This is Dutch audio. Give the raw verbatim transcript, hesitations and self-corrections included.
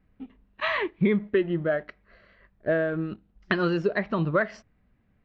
Geen piggyback. Um, en als hij zo echt aan het weg